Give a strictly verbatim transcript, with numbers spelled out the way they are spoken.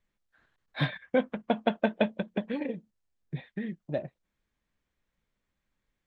Để